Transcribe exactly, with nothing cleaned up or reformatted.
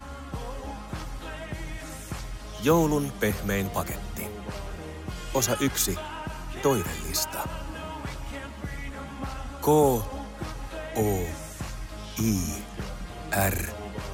Joulun pehmein paketti. Osa yksi. Toivellista. K O I R